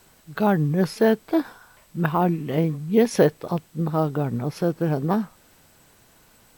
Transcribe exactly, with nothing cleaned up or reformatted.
Garnneseter. Vi har lenge sett at den har garna seg til henne.